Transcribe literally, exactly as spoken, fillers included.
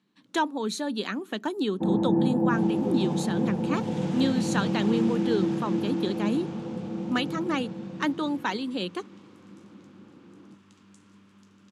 Trong hồ sơ dự án phải có nhiều thủ tục liên quan đến nhiều sở ngành khác như Sở Tài nguyên Môi trường, Phòng cháy chữa cháy. Mấy tháng nay, anh Tuân phải liên hệ các